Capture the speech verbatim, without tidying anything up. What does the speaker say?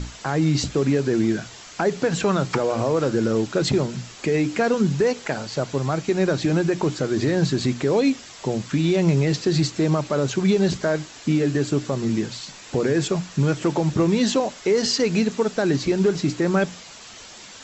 hay historias de vida. Hay personas trabajadoras de la educación que dedicaron décadas a formar generaciones de costarricenses y que hoy confían en este sistema para su bienestar y el de sus familias. Por eso, nuestro compromiso es seguir fortaleciendo el sistema de